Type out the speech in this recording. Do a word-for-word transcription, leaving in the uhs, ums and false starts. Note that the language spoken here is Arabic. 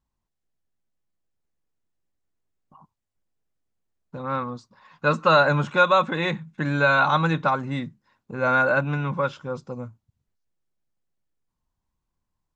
تمام يا اسطى. يا اسطى المشكله بقى في ايه، في العملي بتاع الهيد اللي انا قاعد منه فشخ يا اسطى ده.